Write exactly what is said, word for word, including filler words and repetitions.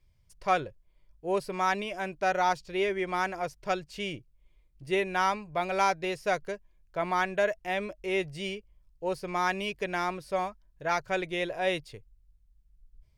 स्थल ओस्मानी अन्तर्राष्ट्रीय विमानस्थल छी, जे नाम बाङ्ग्लादेशक कमाण्डर एम.ए.जी. ओसमानीक नामसँ राखल गेल अछि।